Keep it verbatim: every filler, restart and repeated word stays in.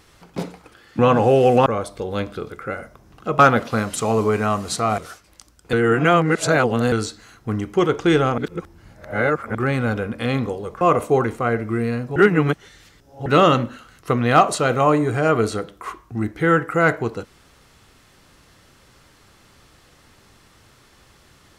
Run a hole across the length of the crack. A bind clamps all the way down the side. There are no misalin is when you put a cleat on a grain at an angle, about a forty-five degree angle. You're done. From the outside, all you have is a repaired crack with a